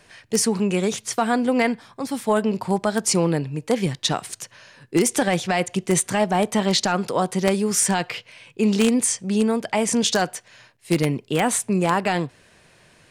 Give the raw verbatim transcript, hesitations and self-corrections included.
besuchen Gerichtsverhandlungen und verfolgen Kooperationen mit der Wirtschaft. Österreichweit gibt es drei weitere Standorte der JUSHAG in Linz, Wien und Eisenstadt. Für den ersten Jahrgang